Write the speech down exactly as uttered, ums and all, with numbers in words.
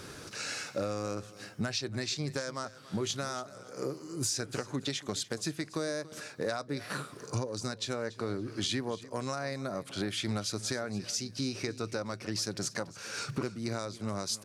Naše dnešní téma možná se trochu těžko specifikuje. Já bych ho označil jako život online a především na sociálních sítích. Je to téma, který se dneska probíhá z mnoha